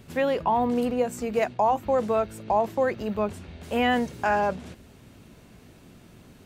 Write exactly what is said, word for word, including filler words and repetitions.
It's really all media, so you get all four books, all four ebooks, and uh,